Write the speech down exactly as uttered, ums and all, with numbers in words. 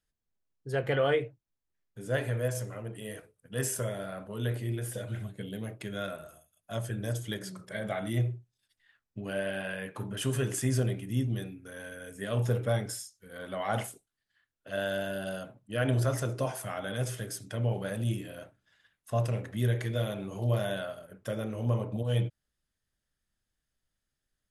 ازيك يا لؤي؟ ازيك يا باسم عامل ايه؟ لسه بقول لك ايه، لسه قبل ما اكلمك كده قافل نتفليكس كنت قاعد عليه، وكنت بشوف السيزون الجديد من ذا اوتر بانكس لو عارفه. آه، يعني مسلسل تحفة على نتفليكس، متابعه بقالي آه، فترة كبيرة كده. ان هو ابتدى ان هما مجموعة